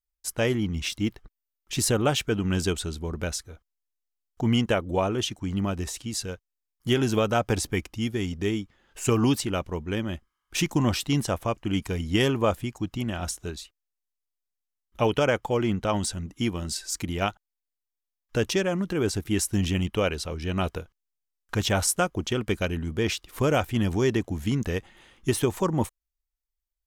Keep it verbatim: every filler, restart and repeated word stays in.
stai liniștit și să-L lași pe Dumnezeu să-ți vorbească. Cu mintea goală și cu inima deschisă, El îți va da perspective, idei, soluții la probleme și cunoștința faptului că El va fi cu tine astăzi. Autoarea Colin Townsend Evans scria: tăcerea nu trebuie să fie stânjenitoare sau jenată, căci a sta cu cel pe care îl iubești, fără a fi nevoie de cuvinte, este o formă